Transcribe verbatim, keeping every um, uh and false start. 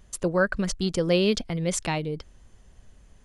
The work must be delayed and misguided.